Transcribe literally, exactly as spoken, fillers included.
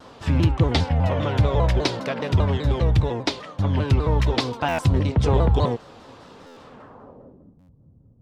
Figo, I'm a logo, goddamn I'm a logo, I'm a logo, pass me the choco.